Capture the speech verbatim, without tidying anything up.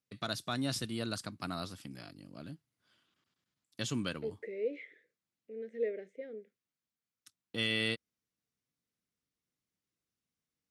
para España serían las campanadas de fin de año, ¿vale? Es un verbo. Ok. Una celebración. Eh...